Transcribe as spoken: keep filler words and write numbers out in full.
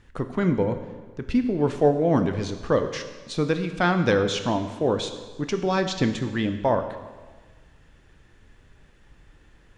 Coquimbo, the people were forewarned of his approach, so that he found there a strong force, which obliged him to re-embark.